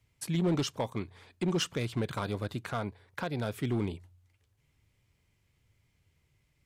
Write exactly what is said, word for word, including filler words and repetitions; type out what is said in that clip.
Muslimen gesprochen, im Gespräch mit Radio Vatikan, Kardinal Filoni.